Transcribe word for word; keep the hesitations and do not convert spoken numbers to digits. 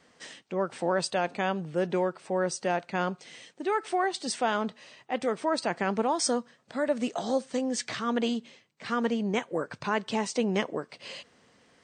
dork forest dot com, the dork forest dot com. The Dork Forest is found at dork forest dot com, but also part of the All Things Comedy, Comedy Network, podcasting network.